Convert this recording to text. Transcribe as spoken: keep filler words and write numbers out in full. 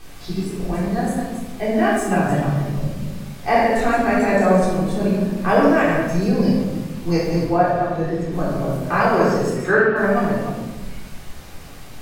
She disappointed us, and that's not that hard. At the time, my time I was twenty, I was not dealing with what the disappointment was. I was just hurt for a moment.